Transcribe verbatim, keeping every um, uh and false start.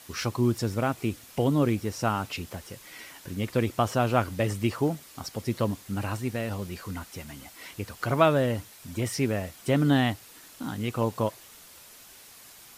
už šokujúce zvraty, ponoríte sa a čítate. Pri niektorých pasážach bez dychu a s pocitom mrazivého dychu na temene. Je to krvavé, desivé, temné a niekoľko